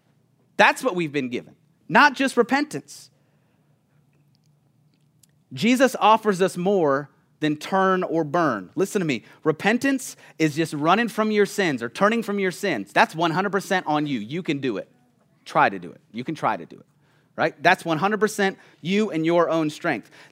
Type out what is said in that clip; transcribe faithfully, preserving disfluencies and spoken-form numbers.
That's what we've been given, not just repentance. Jesus offers us more than turn or burn. Listen to me. Repentance is just running from your sins or turning from your sins. That's one hundred percent on you. You can do it. Try to do it. You can try to do it, right? That's one hundred percent you and your own strength.